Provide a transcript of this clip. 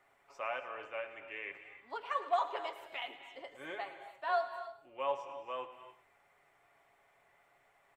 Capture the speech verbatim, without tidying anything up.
Side, or is that in the game? Look how welcome is spent. Spent. Spelt. Well, well.